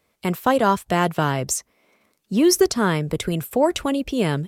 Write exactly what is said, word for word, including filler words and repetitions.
and fight off bad vibes. Use the time between four twenty p m